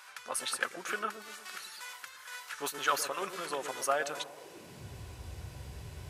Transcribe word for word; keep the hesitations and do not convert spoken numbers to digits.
was ich sehr gut finde. Ich wusste nicht, ob es von unten ist oder von der Seite.